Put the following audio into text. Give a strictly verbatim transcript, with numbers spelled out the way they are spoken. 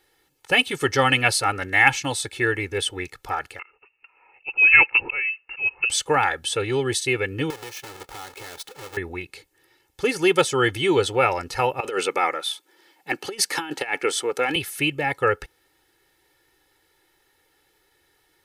Thank you for joining us on the National Security This Week podcast. Subscribe so you'll receive a new edition of the podcast every week. Please leave us a review as well and tell others about us. And please contact us with any feedback or opinion.